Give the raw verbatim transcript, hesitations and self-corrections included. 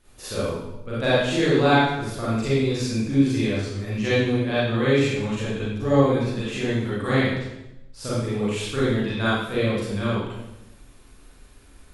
So, but that cheer lacked the spontaneous enthusiasm and genuine admiration which had been thrown into the cheering for Grant, something which Springer did not fail to note.